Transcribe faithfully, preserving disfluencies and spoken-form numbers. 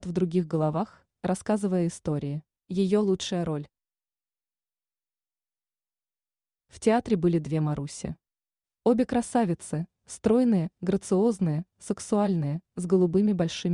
в других головах, рассказывая истории. Ее лучшая роль. В театре были две Маруси. Обе красавицы, стройные, грациозные, сексуальные, с голубыми большими